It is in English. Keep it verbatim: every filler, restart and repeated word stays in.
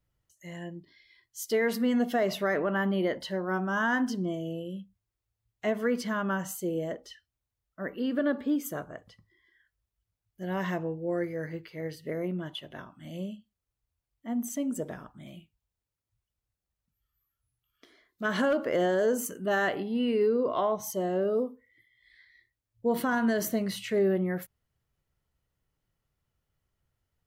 and stares me in the face right when I need it to remind me every time I see it, or even a piece of it, that I have a warrior who cares very much about me and sings about me. My hope is that you also will find those things true in your